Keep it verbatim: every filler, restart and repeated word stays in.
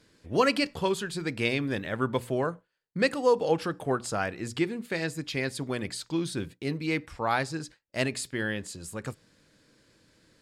Want to get closer to the game than ever before? Michelob Ultra Courtside is giving fans the chance to win exclusive N B A prizes and experiences like a